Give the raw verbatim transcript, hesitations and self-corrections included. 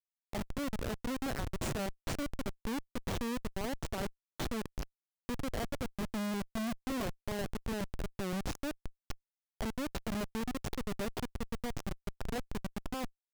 and then opening the eyes so to the deep to the right side shapes. This is evident in the floor or at the door of the room and which from the previous to the right to the left of the correct of the top.